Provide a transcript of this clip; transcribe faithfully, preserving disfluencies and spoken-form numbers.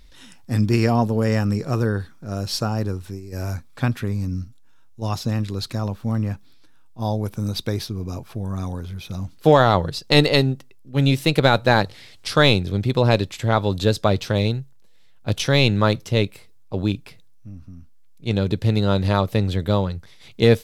and be all the way on the other uh, side of the uh, country in Los Angeles, California, all within the space of about four hours or so. Four hours. And and when you think about that, trains, when people had to travel just by train, a train might take a week, mm-hmm. you know, depending on how things are going. If